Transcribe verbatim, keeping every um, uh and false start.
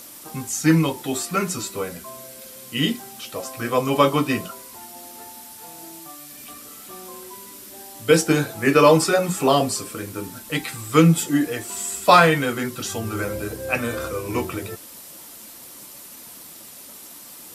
Zimno to sledenstojne i šťastlivá Nova godina. Beste Nederlandse en Vlaamse vrienden, ik wens u een fijne winterzonnewende en een gelukkig